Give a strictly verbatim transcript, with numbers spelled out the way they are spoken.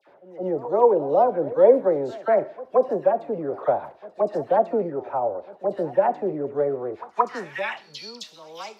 and you grow in love and bravery and strength, what does that do to your craft? What does that do to your power? What does that do to your bravery? What does that do to the light